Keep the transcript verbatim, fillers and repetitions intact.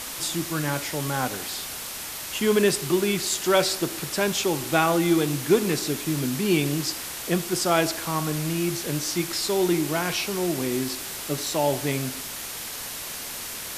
supernatural matters. Humanist beliefs stress the potential value and goodness of human beings, emphasize common needs, and seek solely rational ways of solving